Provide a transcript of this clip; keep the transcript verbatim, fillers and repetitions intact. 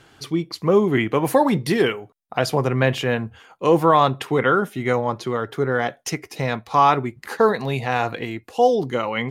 this week's movie. But before we do, I just wanted to mention over on Twitter, if you go onto our Twitter at TickTamPod, we currently have a poll going